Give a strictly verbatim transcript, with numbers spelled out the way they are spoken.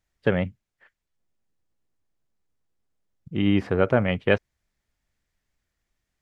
também. Isso, exatamente.